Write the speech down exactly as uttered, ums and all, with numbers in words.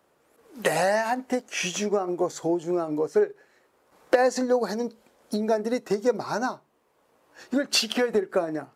내한테 귀중한 것, 소중한 것을 뺏으려고 하는 인간들이 되게 많아. 이걸 지켜야 될 거 아니야.